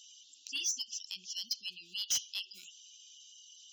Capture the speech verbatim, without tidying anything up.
Please note the infant when you reach acre.